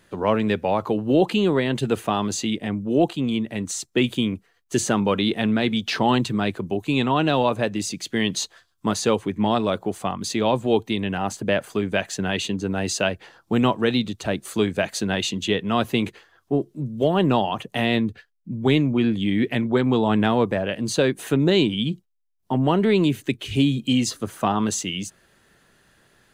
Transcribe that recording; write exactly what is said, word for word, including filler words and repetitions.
riding their bike or walking around to the pharmacy and walking in and speaking to somebody and maybe trying to make a booking. And I know I've had this experience myself with my local pharmacy. I've walked in and asked about flu vaccinations and they say, we're not ready to take flu vaccinations yet. And I think, well, why not? And when will you? And when will I know about it? And so for me, I'm wondering if the key is for pharmacies